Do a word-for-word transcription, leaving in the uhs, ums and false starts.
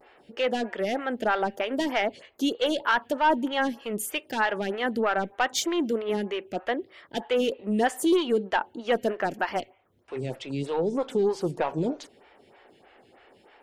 ਦਾ ਗ੍ਰਹਿ ਮੰਤਰਾਲਾ ਕਹਿੰਦਾ ਹੈ ਕਿ ਇਹ ਅੱਤਵਾਦ ਦੀਆਂ ਹਿੰਸਕ ਕਾਰਵਾਈਆਂ ਦੁਆਰਾ ਪੱਛਮੀ ਦੁਨੀਆ ਦੇ ਪਤਨ ਅਤੇ ਨਸਲੀ ਯੁੱਧ ਦਾ ਯਤਨ ਕਰਦਾ ਹੈ। We have to use all the tools of government